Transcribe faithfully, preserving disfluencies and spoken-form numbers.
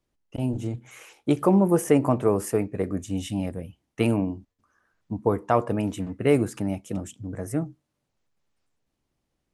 Entendi. E como você encontrou o seu emprego de engenheiro aí? Tem um um portal também de empregos que nem aqui no no Brasil?